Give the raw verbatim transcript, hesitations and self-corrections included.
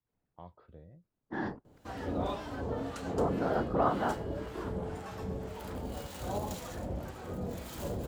아, 그래? 내가 그러면